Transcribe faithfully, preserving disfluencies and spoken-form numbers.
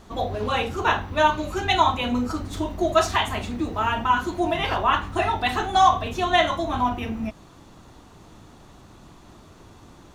บอกไว้เว้ยคือแบบเวลากูขึ้นไปนอนเตียงมึงคือชุดกูก็ใส่ใส่ชุดอยู่บ้านป่ะคือกูไม่ได้แบบว่าเฮ้ยออกไปข้างนอกไปเที่ยวเล่นแล้วกูมานอนเตียงมึงไง